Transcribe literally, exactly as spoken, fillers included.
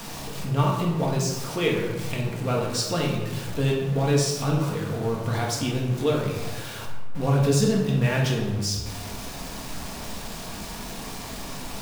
not in what is clear and well explained, but in what is unclear or perhaps even blurry. What a visitant imagines